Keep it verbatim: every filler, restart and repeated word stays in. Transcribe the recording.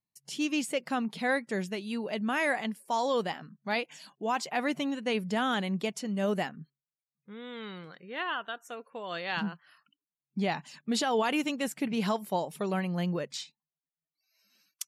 T V sitcom characters that you admire and follow them, right? Watch everything that they've done and get to know them. Mm, yeah, that's so cool. Yeah. Yeah. Michelle, why do you think this could be helpful for learning language?